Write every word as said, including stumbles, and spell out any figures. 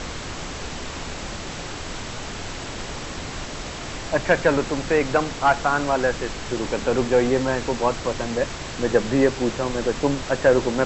अच्छा चलो तुमसे एकदम आसान वाले से शुरू करता हूँ। रुक जाओ, ये मेरे को बहुत पसंद है। मैं जब भी ये पूछा हूँ मेरे को तुम, अच्छा रुको मैं